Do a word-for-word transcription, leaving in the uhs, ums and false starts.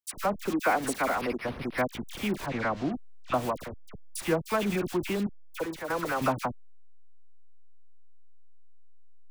Pas kedutaan besar Amerika Serikat di Kiev hari Rabu bahwa Presiden Vladimir Putin berencana menambah